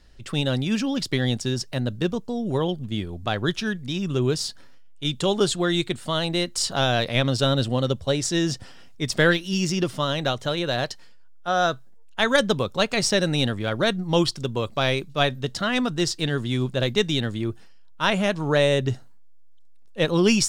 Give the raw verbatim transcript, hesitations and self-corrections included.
Between Unusual Experiences and the Biblical Worldview by Richard D. Lewis. He told us where you could find it. Uh, Amazon is one of the places. It's very easy to find, I'll tell you that. Uh, I read the book. Like I said in the interview, I read most of the book. By by the time of this interview, that I did the interview, I had read at least